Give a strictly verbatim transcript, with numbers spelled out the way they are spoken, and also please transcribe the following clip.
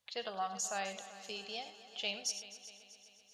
alongside Fabian, James